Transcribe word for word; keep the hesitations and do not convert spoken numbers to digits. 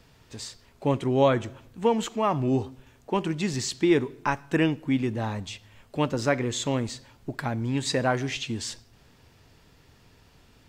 Contra o ódio, vamos com amor. Contra o desespero, a tranquilidade. Contra as agressões, o caminho será a justiça.